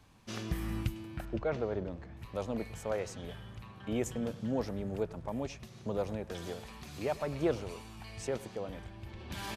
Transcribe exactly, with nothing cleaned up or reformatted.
У каждого ребенка должна быть своя семья. И если мы можем ему в этом помочь, мы должны это сделать. Я поддерживаю «Сердце километра».